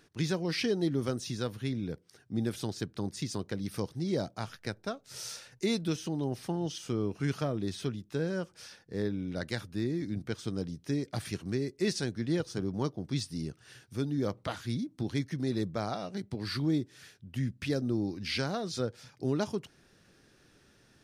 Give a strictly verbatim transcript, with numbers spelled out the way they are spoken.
Brisa Rocher est né le vingt-six avril mille neuf cent soixante-seize en Californie, à Arcata, et de son enfance rurale et solitaire, elle a gardé une personnalité affirmée et singulière, c'est le moins qu'on puisse dire. Venue à Paris pour écumer les bars et pour jouer du piano jazz, on l'a retrouvée